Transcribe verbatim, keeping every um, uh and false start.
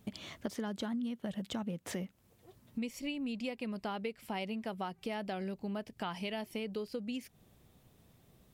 तफसीलात जानिए फरहत जावेद से। मिस्री मीडिया के मुताबिक फायरिंग का वाक़या दारुल हुकूमत काहिरा से दो सौ बीस